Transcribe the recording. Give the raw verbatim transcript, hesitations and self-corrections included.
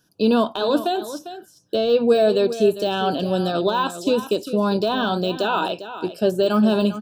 You know, elephants, you know, elephants they wear they their wear teeth their down, teeth and when their last when tooth their gets worn down, down, they die because they don't have any